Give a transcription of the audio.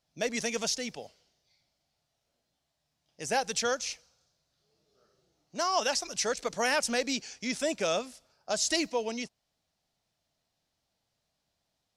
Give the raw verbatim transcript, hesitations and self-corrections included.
Maybe you think of a steeple. Is that the church? No, that's not the church, but perhaps maybe you think of a steeple when you